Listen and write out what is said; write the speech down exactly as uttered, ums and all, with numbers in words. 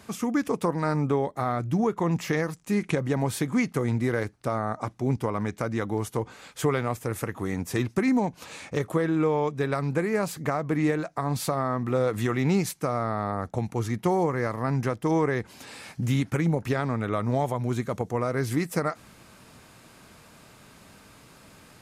Subito tornando a due concerti che abbiamo seguito in diretta appunto alla metà di agosto sulle nostre frequenze. Il primo è quello dell'Andreas Gabriel Ensemble, violinista, compositore, arrangiatore di primo piano nella nuova musica popolare svizzera.